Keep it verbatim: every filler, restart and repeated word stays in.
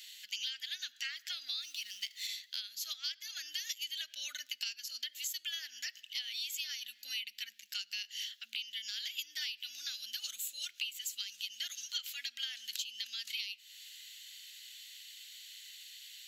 பார்த்தீங்களா, அதெல்லாம் நான் பேக்காக வாங்கியிருந்தேன். ஸோ அதை வந்து இதில் போடுறதுக்காக, ஸோ தட் விசிபிளாக இருந்தால் ஈஸியாக இருக்கும் எடுக்கிறதுக்காக அப்படின்றனால இந்த ஐட்டமும் நான் வந்து ஒரு ஃபோர் பீசஸ் வாங்கியிருந்தேன். ரொம்ப அஃபோர்டபுளாக இருந்துச்சு இந்த மாதிரி ஐட்டம்.